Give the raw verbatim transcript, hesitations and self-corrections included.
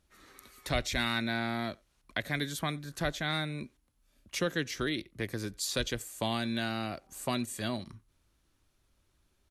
touch on, uh, I kind of just wanted to touch on Trick or Treat because it's such a fun, uh, fun film.